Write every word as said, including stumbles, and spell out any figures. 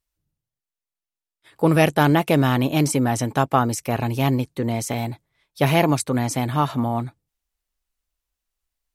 Kun vertaan näkemääni ensimmäisen tapaamiskerran jännittyneeseen ja hermostuneeseen hahmoon,